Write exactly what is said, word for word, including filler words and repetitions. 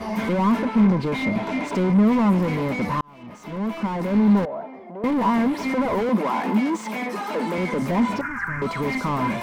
The African magician stayed no longer near the palace, nor cried any more, no lamps for the old ones, but made the best of his way to his car.